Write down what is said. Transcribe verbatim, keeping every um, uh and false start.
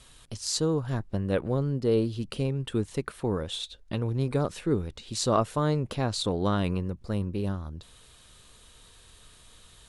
It so happened that one day he came to a thick forest, and when he got through it, he saw a fine castle lying in the plain beyond.